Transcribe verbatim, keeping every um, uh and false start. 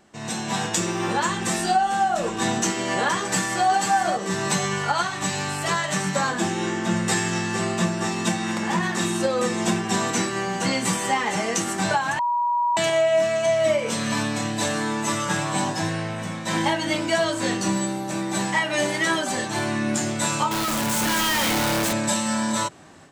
I'm so, I'm so unsatisfied. I'm so dissatisfied. Everything goes in, everything knows it, all the time.